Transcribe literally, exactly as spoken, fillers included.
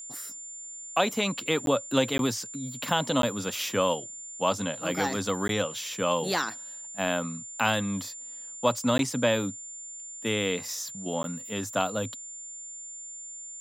I think it was like it was. You can't deny it was a show, wasn't it? Like okay. it was a real show. Yeah. Um, and what's nice about this one is that like